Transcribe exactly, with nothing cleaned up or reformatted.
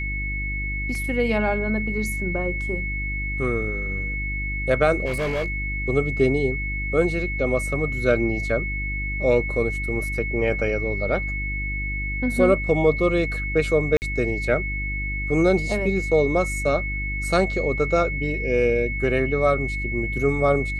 Bir süre yararlanabilirsin belki. Hmm. Ya ben o zaman bunu bir deneyeyim. Öncelikle masamı düzenleyeceğim. O konuştuğumuz tekniğe dayalı olarak. Hı hı. Sonra Pomodoro'yu kırk beş on beş deneyeceğim. Bunların Evet. hiçbirisi olmazsa sanki odada bir e, görevli varmış gibi, müdürüm varmış